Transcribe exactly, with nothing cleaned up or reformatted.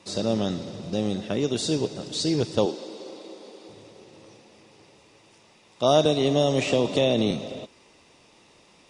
سلامة دم الحيض يصيب الثوب. قال الإمام الشوكاني